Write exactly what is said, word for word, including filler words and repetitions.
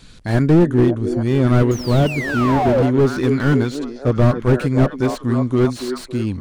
Andy agreed with me, and I was glad to hear that he was in earnest about breaking up this green goods scheme.